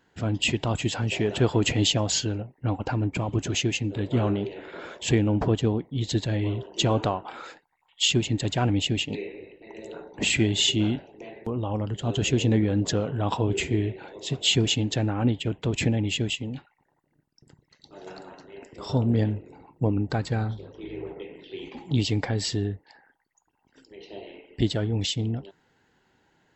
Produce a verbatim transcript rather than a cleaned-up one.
方去到处参学，最后全消失了，然后他们抓不住修行的要领，所以龙婆就一直在教导修行，在家里面修行，学习牢牢的抓住修行的原则，然后去修行，在哪里就都去那里修行。后面我们大家已经开始比较用心了。